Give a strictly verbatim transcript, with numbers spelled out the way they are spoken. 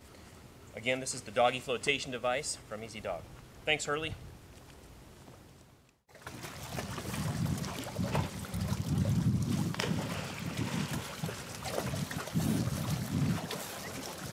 Again, this is the doggy flotation device from Easy Dog. Thanks, Hurley.